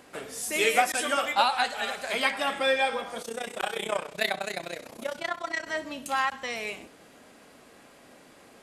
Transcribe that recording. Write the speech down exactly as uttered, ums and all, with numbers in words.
Sí, sí, señor. Ah, ah, ah, ah, ella quiere pedirle algo al presidente. Dígame, dígame, dígame. Yo quiero poner de mi parte